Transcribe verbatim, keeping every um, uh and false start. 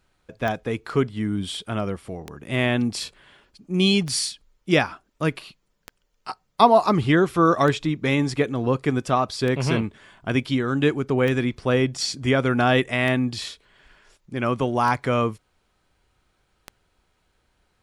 that they could use another forward and needs, yeah, like I'm I'm here for Arshdeep Bains getting a look in the top six, mm-hmm. and I think he earned it with the way that he played the other night, and you know the lack of